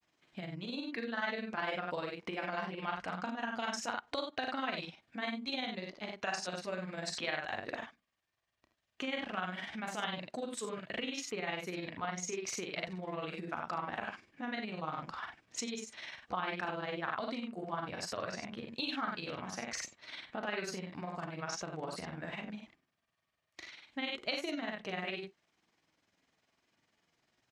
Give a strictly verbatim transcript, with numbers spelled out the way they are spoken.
Ja niin kyllä äidin päivä koitti ja mä lähdin matkaan kameran kanssa. Totta kai, mä en tiennyt, että tässä olisi voinut myös kieltäytyä. Kerran mä sain kutsun ristiäisiin vain siksi, että mulla oli hyvä kamera. Mä menin lankaan, siis paikalle ja otin kuvan jos toisenkin, ihan ilmaiseksi. Mä tajusin mokani vasta vuosia myöhemmin. Näitä esimerkkejä riittää.